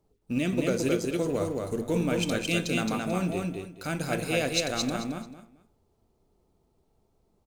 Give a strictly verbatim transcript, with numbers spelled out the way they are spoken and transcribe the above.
n'embuga ziri kukorwa kuruga omu majuta g'ente n'amahonde kandi hariho eya kitama